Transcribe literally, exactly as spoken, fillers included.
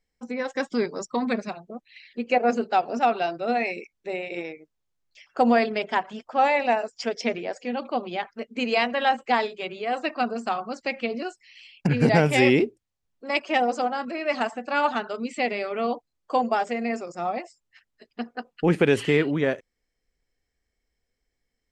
días que estuvimos conversando y que resultamos hablando de, de como el mecatico de las chocherías que uno comía, de- dirían de las galguerías de cuando estábamos pequeños. Y mira que ¿Sí? me quedó sonando y dejaste trabajando mi cerebro con base en eso, ¿sabes? Uy, pero es que, uy,